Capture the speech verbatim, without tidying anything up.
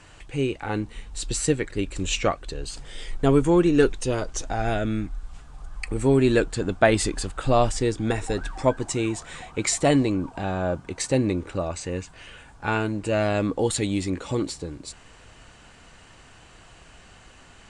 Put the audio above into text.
P and specifically constructors. Now we've already looked at um, we've already looked at the basics of classes, methods, properties, extending uh, extending classes, and um, also using constants.